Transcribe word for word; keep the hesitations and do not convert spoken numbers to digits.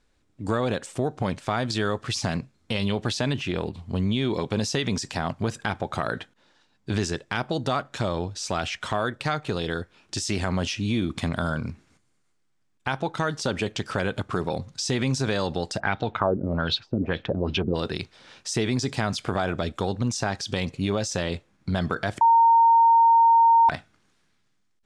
Grow it at four point five zero percent annual percentage yield when you open a savings account with Apple Card. Visit apple.co slash card calculator to see how much you can earn. Apple Card subject to credit approval. Savings available to Apple Card owners subject to eligibility. Savings accounts provided by Goldman Sachs Bank U S A, member F D I C.